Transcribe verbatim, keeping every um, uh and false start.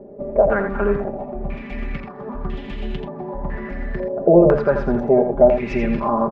gathering pollutants. All of the specimens here at the Grad Museum are